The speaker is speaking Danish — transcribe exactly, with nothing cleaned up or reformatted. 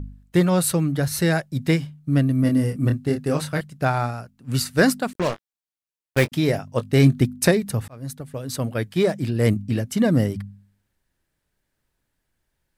Det er noget, som jeg ser i det, men, men, men det, det er også rigtigt, der hvis venstrefløjen regerer, og det er en diktator fra venstrefløjen, som regerer i land i Latinamerika,